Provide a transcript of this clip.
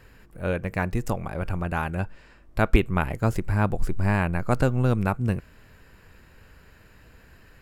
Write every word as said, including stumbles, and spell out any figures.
เออในการที่ส่งหมายวันธรรมดาเนอะถ้าปิดหมายก็สิบห้าบวกสิบห้านะก็ต้องเริ่มนับหนึ่ง